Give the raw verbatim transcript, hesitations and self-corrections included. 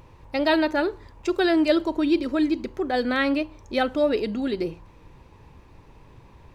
e ngal natal cukalel ngel koko yiɗi hollidde puɗɗal nangue yaltowo e duule ɗe